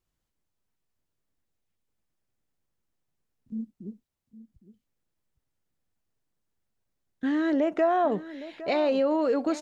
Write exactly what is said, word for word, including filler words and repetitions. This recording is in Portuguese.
Ah, legal. É, eu, eu